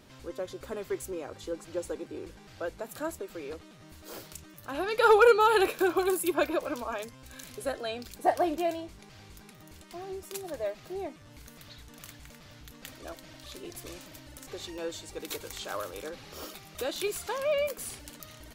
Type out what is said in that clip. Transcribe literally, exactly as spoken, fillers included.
which actually kind of freaks me out because she looks just like a dude. But that's cosplay for you. I haven't got one of mine. I want to see if I get one of mine. Is that lame? Is that lame, Danny? Oh, you see over there. Come here. No, she hates me. It's because she knows she's gonna get a shower later. Because she stinks!